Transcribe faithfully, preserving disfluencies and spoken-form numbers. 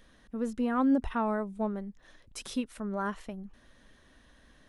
It was beyond the power of woman to keep from laughing.